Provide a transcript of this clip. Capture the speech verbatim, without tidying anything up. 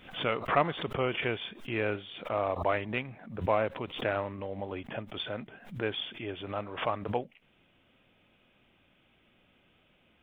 So promise to purchase is uh, binding. The buyer puts down normally ten percent. This is an unrefundable.